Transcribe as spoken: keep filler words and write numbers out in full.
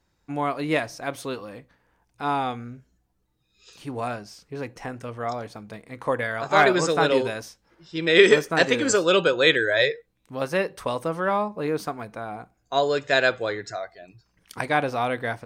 More, yes, absolutely. Um, he was. He was like tenth overall or something. And Cordero. I thought All right, it was let's a not little. Do this. He made. I think it was this. a little bit later, right? Was it twelfth overall? Like it was something like that. I'll look that up while you're talking. I got his autograph